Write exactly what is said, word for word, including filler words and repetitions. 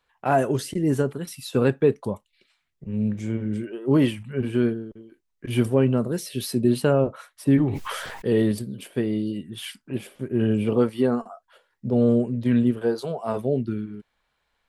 Ah, aussi les adresses, ils se répètent, quoi. Mm, je- je- oui, je, je, je vois une adresse, je sais déjà c'est où. Et je, je fais, je, je- je reviens dans d'une livraison avant de,